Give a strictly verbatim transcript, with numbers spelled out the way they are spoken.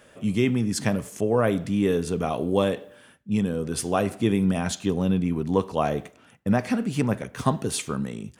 You gave me these kind of four ideas about what, you know, this life-giving masculinity would look like. And that kind of became like a compass for me.